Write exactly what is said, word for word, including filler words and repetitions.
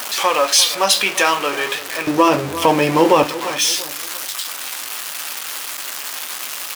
products must be downloaded and run from a mobile device.